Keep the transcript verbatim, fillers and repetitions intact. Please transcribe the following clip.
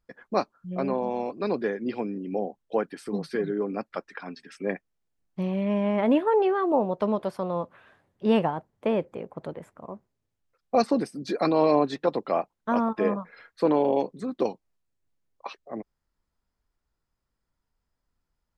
まあ、あのーなので日本にもこうやって過ごせるようになったって感じですね。ええー、日本にはもうもともとその家があってっていうことですか？あ、そうです。じ、あのー実家とかあって、ああその、ずっと、ああの、